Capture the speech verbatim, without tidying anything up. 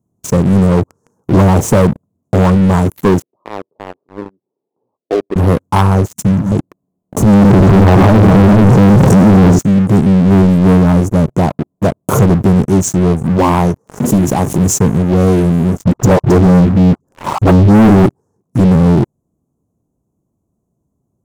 So, you know, when I said on my first podcast, open her eyes to like, to she didn't really realize that that, that could have been an issue of why she was acting a certain way, and when she talked to her, I knew, you know,